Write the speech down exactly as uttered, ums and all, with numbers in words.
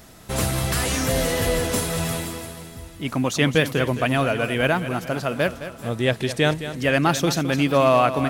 Y como siempre estoy acompañado de Albert Rivera. Buenas tardes, Albert. Buenos días, Cristian. Y además hoy se han venido a comentar